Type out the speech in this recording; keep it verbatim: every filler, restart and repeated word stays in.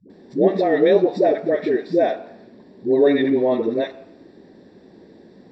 Once our available static pressure is set, we're ready to move on to the next